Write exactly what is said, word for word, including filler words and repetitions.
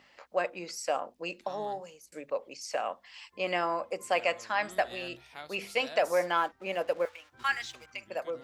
what you sow. We Come always on. reap what we sow. You know, it's like at times that we we think that we're not, you know, that we're being punished. We think that we're